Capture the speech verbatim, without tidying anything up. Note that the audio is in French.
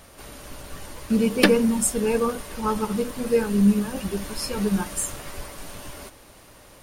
Il est également célèbre pour avoir découvert les nuages de poussière de Mars.